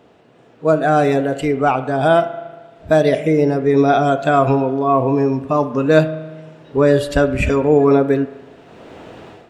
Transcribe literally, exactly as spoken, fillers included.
والآية التي بعدها فرحين بما آتاهم الله من فضله ويستبشرون بال